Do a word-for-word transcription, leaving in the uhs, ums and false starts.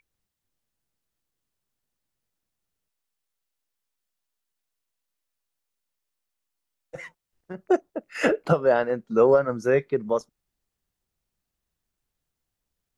طب يعني انت اللي هو انا مذاكر بصمة.